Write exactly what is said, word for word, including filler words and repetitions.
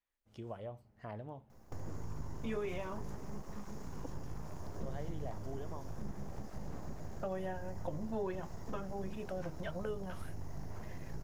kiểu vậy không? Hài lắm không? Vui vậy không? Tôi thấy đi làm vui lắm không? Tôi uh, cũng vui không? Tôi vui khi tôi được nhận lương không?